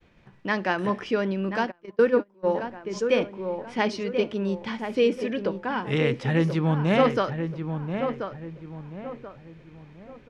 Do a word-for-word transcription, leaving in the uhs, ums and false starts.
なんか目標に向かって努力をして最終的に達成するとか、えー、チャレンジもんね。そうそうチャレンジもんね。そうそう